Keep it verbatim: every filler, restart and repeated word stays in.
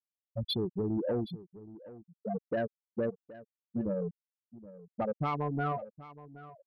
That shit really over. Really over. Like that, that, that, you know, you know. By the time I'm out, by the time I'm out.